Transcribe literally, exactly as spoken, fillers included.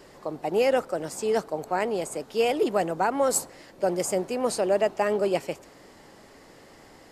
Compañeros, conocidos con Juan y Ezequiel, y bueno, vamos donde sentimos olor a tango y a festejo.